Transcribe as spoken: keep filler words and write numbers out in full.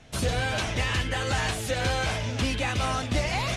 난 달랐어 네가 뭔데